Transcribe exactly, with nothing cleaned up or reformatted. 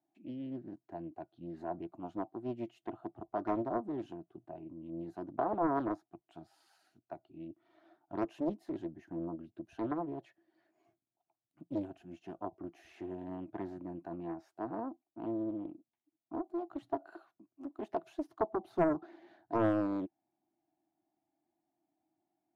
I ten taki zabieg, można powiedzieć, trochę propagandowy, że tutaj nie, nie zadbano o nas podczas takiej rocznicy, żebyśmy mogli tu przemawiać i oczywiście opluć prezydenta miasta. No to jakoś tak, jakoś tak wszystko popsuł